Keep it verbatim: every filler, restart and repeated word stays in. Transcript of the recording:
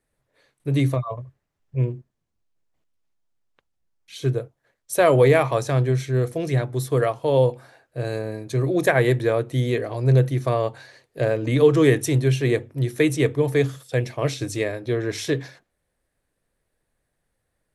那地方，嗯，是的，塞尔维亚好像就是风景还不错，然后嗯、就是物价也比较低，然后那个地方呃离欧洲也近，就是也你飞机也不用飞很长时间，就是是